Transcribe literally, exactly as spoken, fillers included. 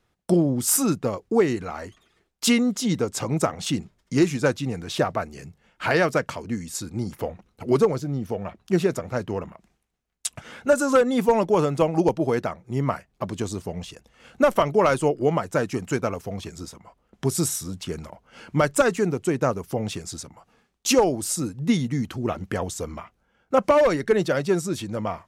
股市的未来经济的成长性，也许在今年的下半年还要再考虑一次逆风。我认为是逆风啦，因为现在涨太多了嘛。那在这个逆风的过程中，如果不回档，你买啊，不就是风险？那反过来说，我买债券最大的风险是什么？不是时间哦，买债券的最大的风险是什么？就是利率突然飙升嘛。那鲍尔也跟你讲一件事情的嘛，